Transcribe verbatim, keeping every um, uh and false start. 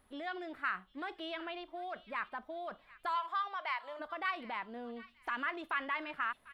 เรื่องนึงค่ะเมื่อกี้ยังไม่ได้พูดอยากจะพูดจองห้องมาแบบนึงแล้วก็ได้อีกแบบนึงสามารถรีฟันได้ไหมคะ